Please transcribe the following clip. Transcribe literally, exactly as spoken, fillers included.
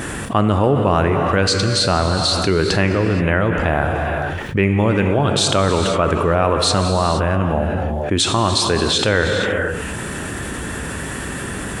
On the whole body pressed in silence through a tangled and narrow path, being more than once startled by the growl of some wild animal, whose haunts they disturbed.